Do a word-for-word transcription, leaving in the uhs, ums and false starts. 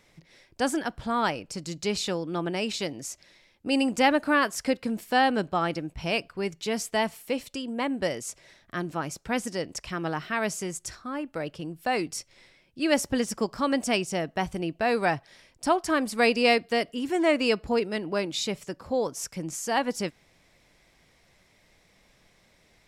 doesn't apply to judicial nominations, meaning Democrats could confirm a Biden pick with just their fifty members and Vice President Kamala Harris's tie-breaking vote. U S political commentator Bethany Bora told Times Radio that even though the appointment won't shift the court's conservative